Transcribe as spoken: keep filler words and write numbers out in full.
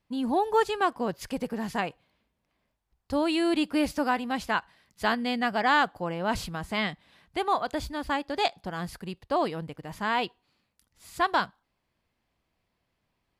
日本語字幕をつけてください。というリクエストがありました。残念ながらこれはしません。でも私のサイトでトランスクリプトを読んでください。さんばん。